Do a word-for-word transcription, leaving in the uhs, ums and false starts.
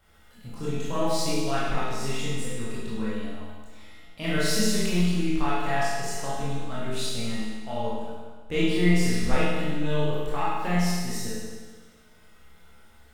including twelve statewide propositions that you'll get to weigh in on. And our sister K Q E D podcast is helping you understand all of them. Bay Curious is right in the middle of PropFest. This is a